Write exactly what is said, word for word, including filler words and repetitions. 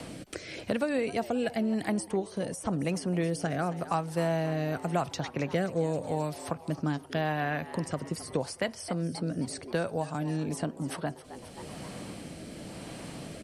Ja, det var jo i hvert fall en, en stor samling, som du sier, av, av, av lavkirkelige og, og folk med et mer konservativt ståsted som, som ønskte å ha en litt sånn omforent